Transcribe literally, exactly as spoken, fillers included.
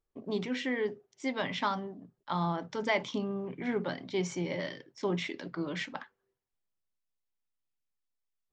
你就是基本上呃都在听日本这些作曲的歌是吧？